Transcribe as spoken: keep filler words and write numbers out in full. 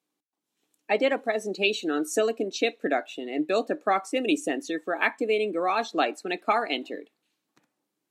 I did a presentation on silicon chip production and built a proximity sensor for activating garage lights when a car entered.